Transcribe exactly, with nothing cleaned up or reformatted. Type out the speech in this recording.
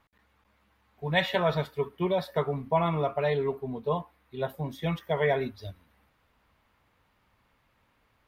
Conèixer les estructures que componen l'aparell locomotor i les funcions que realitzen.